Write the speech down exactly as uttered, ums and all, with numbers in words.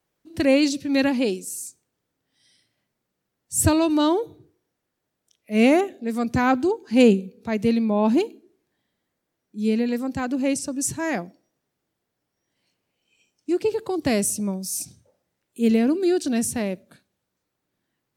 três de Primeira Reis. Salomão é levantado rei. O pai dele morre e ele é levantado rei sobre Israel. E o que, que acontece, irmãos? Ele era humilde nessa época.